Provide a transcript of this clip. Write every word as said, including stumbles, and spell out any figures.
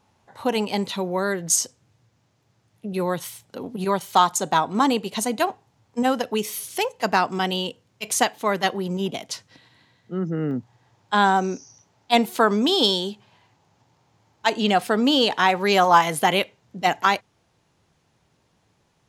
putting into words your th- your thoughts about money, because I don't know that we think about money except for that we need it. Mm-hmm. Um, and for me, I, you know, for me, I realized that it that I